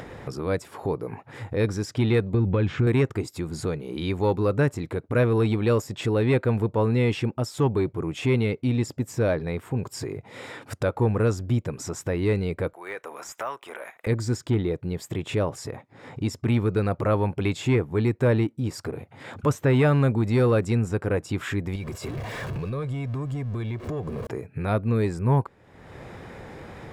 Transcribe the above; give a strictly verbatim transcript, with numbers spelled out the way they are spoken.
назвать входом. Экзоскелет был большой редкостью в зоне, и его обладатель, как правило, являлся человеком, выполняющим особые поручения или специальные функции. В таком разбитом состоянии, как у этого сталкера, экзоскелет не встречался. Из привода на правом плече вылетали искры. Постоянно гудел один закоротивший двигатель. Многие дуги были погнуты. На одной из ног